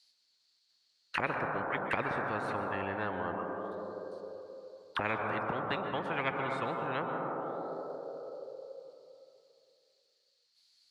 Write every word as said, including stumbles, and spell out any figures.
Cara, tá complicada a situação dele, né, mano? Cara, ele tá um tempão sem jogar pelo Santos, né?